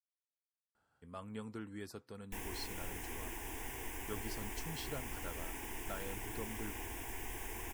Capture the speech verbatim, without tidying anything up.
망령들 위에서 떠는 이곳이 나는 좋아. 여기선 충실한 바다가 나의 무덤들